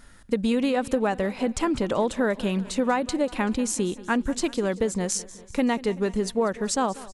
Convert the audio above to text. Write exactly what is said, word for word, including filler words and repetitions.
The beauty of the weather had tempted Old Hurricane to ride to the county seat on particular business, connected with his ward herself.